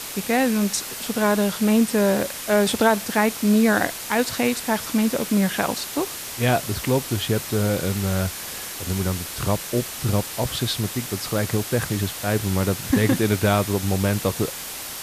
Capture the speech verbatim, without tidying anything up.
Want zodra de gemeente, uh, zodra het Rijk meer uitgeeft, krijgt de gemeente ook meer geld, toch? Ja, dat klopt. Dus je hebt uh, een, uh, wat noem je dan, de trap op, trap af systematiek. Dat is gelijk heel technisch en spijt me, maar dat betekent inderdaad dat op het moment dat de